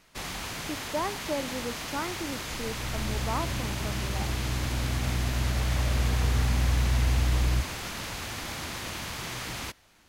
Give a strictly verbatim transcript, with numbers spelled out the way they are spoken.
He then said he was trying to retrieve a mobile phone from the lab.